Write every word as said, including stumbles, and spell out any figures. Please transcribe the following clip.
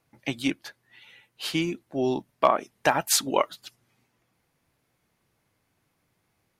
Egypt. He would buy that sword.